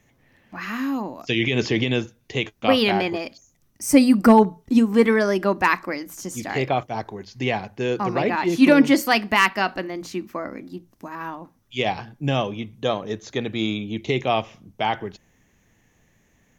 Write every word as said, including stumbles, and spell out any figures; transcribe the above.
Wow. So you're gonna so you're gonna take off Wait a backwards. minute. So you go you literally go backwards to start. You take off backwards. Yeah. The oh the my right gosh. Vehicle, you don't just like back up and then shoot forward. You wow. Yeah. No, you don't. It's gonna be you take off backwards.